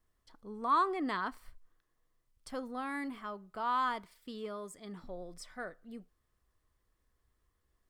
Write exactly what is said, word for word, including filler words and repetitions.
long enough to learn how God feels and holds hurt. You